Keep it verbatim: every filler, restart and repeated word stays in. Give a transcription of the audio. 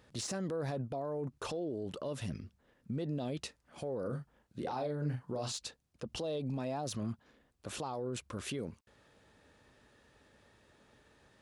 December had borrowed cold of him. Midnight, horror, the iron, rust, the plague, miasma, the flowers, perfume.